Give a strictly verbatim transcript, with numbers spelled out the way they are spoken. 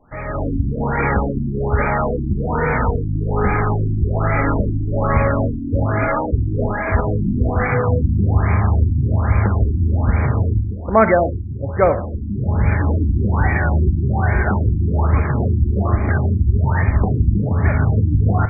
Come on, Gal. Let's go.